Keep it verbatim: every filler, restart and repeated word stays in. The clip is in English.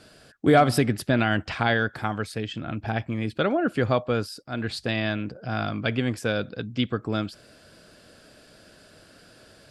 We obviously could spend our entire conversation unpacking these, but I wonder if you'll help us understand um, by giving us a, a deeper glimpse